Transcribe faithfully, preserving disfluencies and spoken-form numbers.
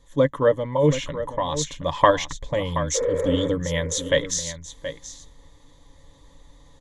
flicker of emotion crossed the harsh planes of the other man's face.